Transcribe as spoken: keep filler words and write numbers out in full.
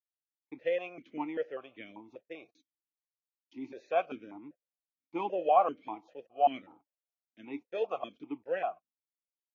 containing twenty or thirty gallons apiece. Jesus said to them, "Fill the water pots with water." And they filled them up to the brim.